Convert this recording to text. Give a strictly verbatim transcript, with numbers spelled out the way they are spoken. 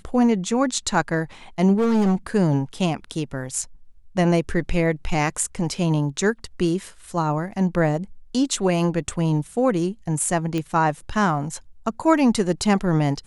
appointed George Tucker and William Kuhn camp keepers. Then they prepared packs containing jerked beef, flour, and bread, each weighing between forty and seventy-five pounds, according to the temperament